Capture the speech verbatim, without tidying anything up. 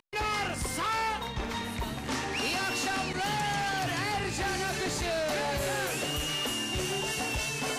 Sağ. İyi akşamlar Ercan Akışı.